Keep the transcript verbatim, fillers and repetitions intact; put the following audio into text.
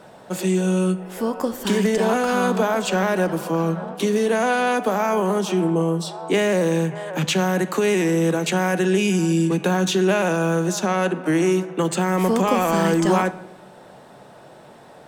For you. Give it up, I've tried that before. Give it up, I want you the most. Yeah, I tried to quit, I tried to leave. Without your love, it's hard to breathe. No time apart, you watch.